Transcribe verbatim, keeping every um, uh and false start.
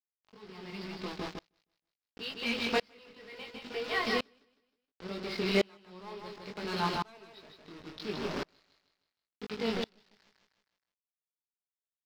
Είτε έχει πάει είτε δεν έχει, με νοιάζει. Ρώτησε η Λέλα μωρώντας και επαναλαμβάνοντας την δική μου. Επιτέλους,